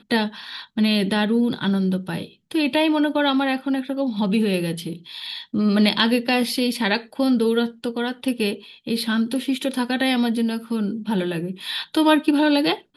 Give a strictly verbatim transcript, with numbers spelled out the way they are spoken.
একটা মানে দারুণ আনন্দ পাই। তো এটাই মনে করো আমার এখন একরকম হবি হয়ে গেছে। উম, মানে আগেকার সেই সারাক্ষণ দৌরাত্ম্য করার থেকে এই শান্তশিষ্ট থাকাটাই আমার জন্য এখন ভালো লাগে। তোমার কি ভালো লাগে?